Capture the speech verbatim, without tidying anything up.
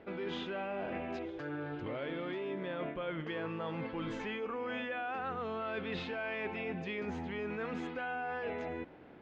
Дышать, твое имя по венам пульсируя, обещает единственным стать.